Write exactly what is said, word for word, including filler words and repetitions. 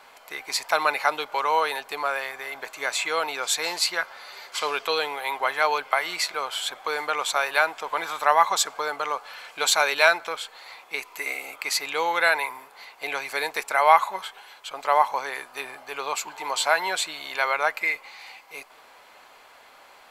que se están manejando hoy por hoy en el tema de, de investigación y docencia, sobre todo en, en Guayabo del país, los, se pueden ver los adelantos, con estos trabajos se pueden ver los, los adelantos este, que se logran en, en los diferentes trabajos, son trabajos de, de, de los dos últimos años y la verdad que... Eh,